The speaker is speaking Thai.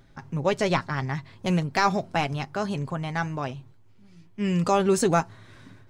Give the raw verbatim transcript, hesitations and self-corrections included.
หนูก็จะอยากอ่านนะอย่างหนึ่งเก้าหกแปดเนี่ยก็เห็นคนแนะนำบ่อยอืมก็รู้สึกว่า